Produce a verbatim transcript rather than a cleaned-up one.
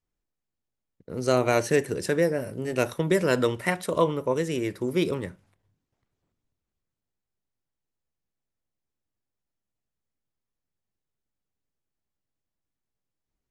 Giờ vào chơi thử cho biết ạ. Nên là không biết là Đồng Tháp chỗ ông nó có cái gì thú vị không nhỉ?